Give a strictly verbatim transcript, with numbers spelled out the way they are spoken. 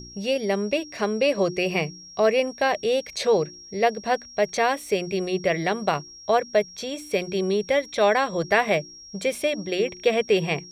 ये लंबे खंबे होते हैं और इनका एक छोर लगभग पचास सेंटीमीटर लंबा और पच्चीस सेंटीमीटर चौड़ा होता है, जिसे ब्लेड कहते हैं।